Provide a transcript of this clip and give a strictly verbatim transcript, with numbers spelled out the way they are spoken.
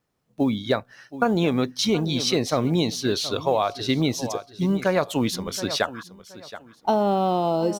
不一样。那你有没有建议线上面试的时候啊，这些面试者应该要注意什么事项？呃，